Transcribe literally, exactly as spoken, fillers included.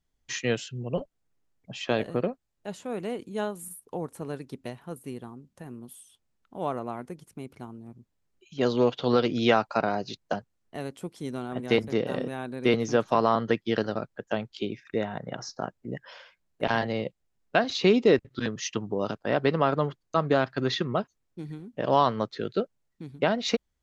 düşünüyorsun bunu aşağı Ee, yukarı? Ya şöyle yaz ortaları gibi Haziran, Temmuz o aralarda gitmeyi planlıyorum. Yaz ortaları iyi akar ha cidden. Evet çok iyi dönem De- gerçekten bir de- yerlere Denize gitmek için. falan da girilir, hakikaten keyifli yani yaz tatili. Yani ben şeyi de duymuştum bu arada ya. Benim Arnavutluk'tan bir arkadaşım var. Hı hı, E, o anlatıyordu. hı hı. Yani şey